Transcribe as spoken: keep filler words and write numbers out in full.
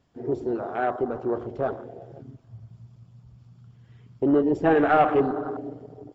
حسن العاقبة والختام. إن الإنسان العاقل